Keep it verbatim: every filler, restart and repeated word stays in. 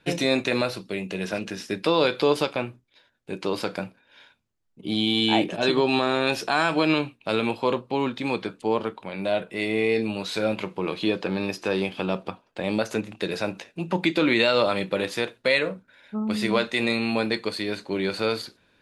Pues tienen temas súper interesantes. De todo, de todo sacan. De todo sacan. Ay, Y qué algo chido. más. Ah, bueno, a lo mejor por último te puedo recomendar el Museo de Antropología. También está ahí en Jalapa. También bastante interesante. Un poquito olvidado a mi parecer, pero pues igual tienen un buen de cosillas curiosas